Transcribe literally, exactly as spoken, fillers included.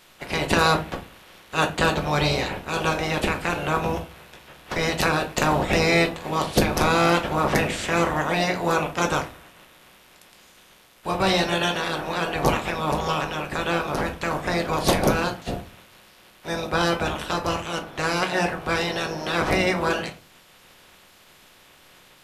كتاب التدمرية الذي يتكلم في التوحيد والصفات وفي الشرع والقدر. وبين لنا المؤلف رحمه الله أن الكلام في التوحيد والصفات من باب الخبر الدائر بين النفي وال